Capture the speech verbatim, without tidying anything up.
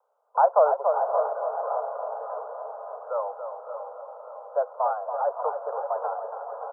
I thought it was so, that's fine. I still stick with my nine.